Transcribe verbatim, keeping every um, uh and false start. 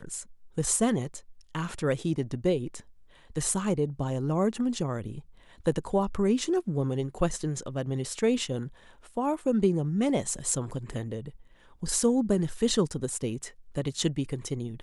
The Senate, after a heated debate, decided by a large majority that the cooperation of women in questions of administration, far from being a menace as some contended, was so beneficial to the state that it should be continued.